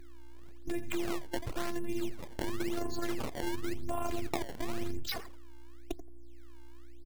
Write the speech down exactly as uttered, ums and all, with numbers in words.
The gift economy and the over and bottom.